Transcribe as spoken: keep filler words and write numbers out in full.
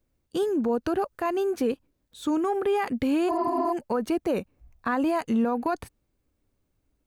ᱤᱧ ᱵᱚᱛᱚᱨᱚᱜ ᱠᱟᱹᱱᱟᱹᱧ ᱡᱮ ᱥᱩᱱᱩᱢ ᱨᱮᱭᱟᱜ ᱰᱷᱮᱨ ᱜᱚᱱᱚᱝ ᱚᱡᱮᱛᱮ ᱟᱞᱮᱭᱟᱜ ᱞᱚᱜᱚᱫ